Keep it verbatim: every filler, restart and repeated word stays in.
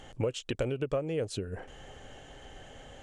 Much depended upon the answer.